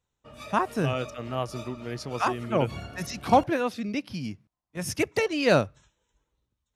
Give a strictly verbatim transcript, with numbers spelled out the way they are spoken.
Warte. Alter, Nasenbluten, wenn ich sowas sehen würde. Der sieht komplett aus wie Niki. Was gibt denn hier?